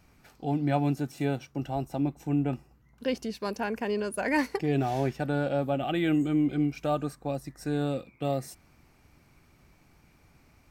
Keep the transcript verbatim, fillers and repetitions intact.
Und wir haben uns jetzt hier spontan zusammengefunden. Richtig spontan, kann ich nur sagen. Genau, ich hatte äh, bei der Anni im, im, im Status quasi gesehen, dass